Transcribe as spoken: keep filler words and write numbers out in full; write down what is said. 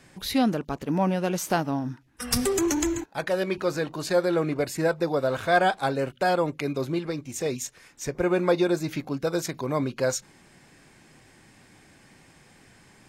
del patrimonio del Estado. Académicos del CUSEA de la Universidad de Guadalajara alertaron que en dos mil veintiséis se prevén mayores dificultades económicas